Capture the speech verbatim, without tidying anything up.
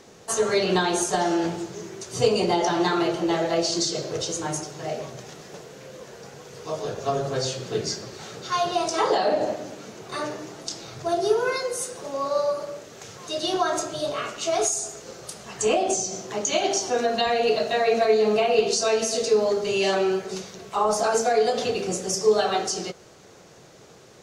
It's a really nice um, thing in their dynamic and their relationship, which is nice to play. Lovely. Another question, please. Hi, Dad. Hello. Um, when you were in school, did you want to be an actress? I did. I did from a very, a very, very young age. So I used to do all the. Um, I was, I was very lucky because the school I went to did